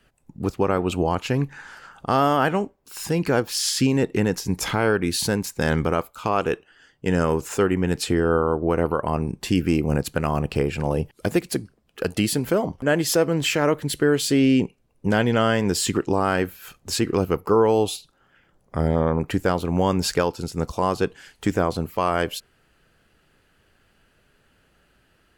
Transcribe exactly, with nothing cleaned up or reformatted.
with what I was watching. Uh, I don't think I've seen it in its entirety since then, but I've caught it, you know, thirty minutes here or whatever on T V when it's been on occasionally. I think it's a, a decent film. ninety-seven, Shadow Conspiracy. ninety-nine, The Secret Life, The Secret Life of Girls. Um, two thousand one, The Skeletons in the Closet. two thousand five,